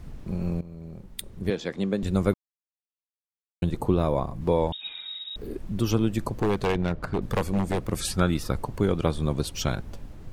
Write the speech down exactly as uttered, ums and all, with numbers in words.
wiesz, jak nie będzie nowego, będzie kulała, bo dużo ludzi kupuje to jednak, mówię o profesjonalistach, kupuje od razu nowy sprzęt.